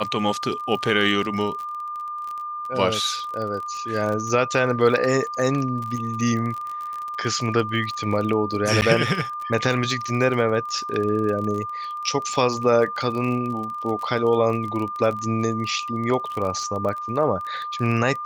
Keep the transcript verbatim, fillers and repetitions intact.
Phantom of the Opera yorumu var. Evet, evet. Yani zaten böyle en, en bildiğim kısmı da büyük ihtimalle odur. Yani ben metal müzik dinlerim, evet. Ee, yani çok fazla kadın vokali olan gruplar dinlemişliğim yoktur aslında baktığında ama şimdi Night